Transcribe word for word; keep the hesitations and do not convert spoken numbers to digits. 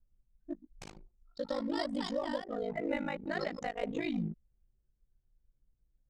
T'as tombé là des joueurs de ton équipe. Mais maintenant, le terrain de jeu, il